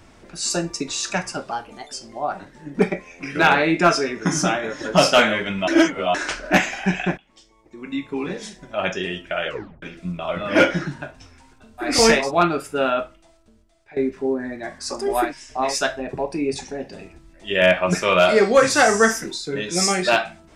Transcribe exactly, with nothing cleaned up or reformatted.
percentage scatterbug in X and Y? Cool. No, he doesn't even say it. I don't even know. What do you call it? I D E K. I don't even know. No. I said one of the people in X and Y asked that their body is ready. Yeah, I saw that. Yeah, what is that a reference to? It's that